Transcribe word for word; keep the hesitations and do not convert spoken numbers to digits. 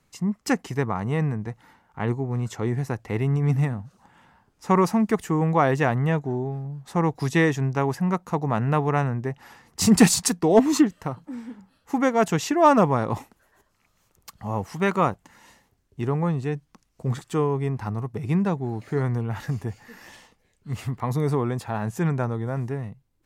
진짜 기대 많이 했는데 알고 보니 저희 회사 대리님이네요. 서로 성격 좋은 거 알지 않냐고, 서로 구제해준다고 생각하고 만나보라는데 진짜 진짜 너무 싫다. 후배가 저 싫어하나 봐요. 아, 후배가 이런 건 이제 공식적인 단어로 매긴다고 표현을 하는데 방송에서 원래는 잘 안 쓰는 단어긴 한데